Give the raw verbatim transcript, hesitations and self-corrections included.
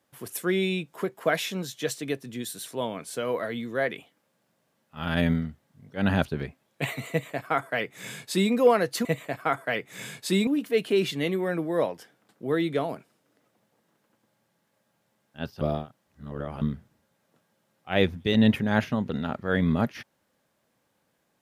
with three quick questions just to get the juices flowing. So are you ready? I'm going to have to be. All right. So you can go on a two. All right. So you can week vacation anywhere in the world. Where are you going? That's uh, um, I've been international, but not very much.